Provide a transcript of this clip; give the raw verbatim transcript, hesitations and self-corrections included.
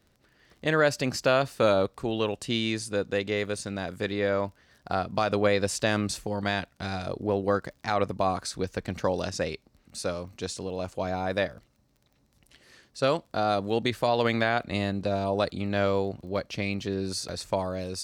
Interesting stuff. Uh, cool little tease that they gave us in that video. Uh, by the way, the stems format uh, will work out of the box with the Control S eight. So just a little F Y I there. So uh, we'll be following that, and uh, I'll let you know what changes as far as